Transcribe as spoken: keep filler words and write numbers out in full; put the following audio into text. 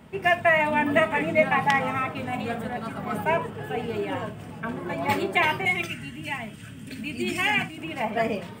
करता है अंदर कहीं देखा था यहाँ की नहीं सब सही है यार। हम तो यही चाहते हैं कि दीदी आए, दीदी है दीदी रहे।